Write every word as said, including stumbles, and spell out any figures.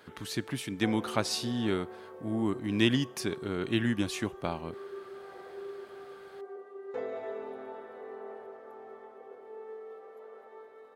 Pousser plus une démocratie euh, où une élite euh, élue bien sûr par... Euh,